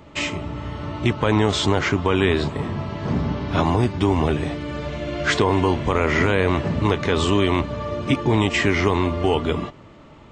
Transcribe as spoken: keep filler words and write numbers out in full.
и понес наши болезни. А мы думали, что Он был поражаем, наказуем и уничижен Богом.